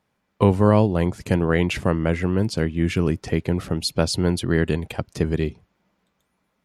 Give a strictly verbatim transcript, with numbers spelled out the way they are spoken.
Overall length can range from measurements are usually taken from specimens reared in captivity.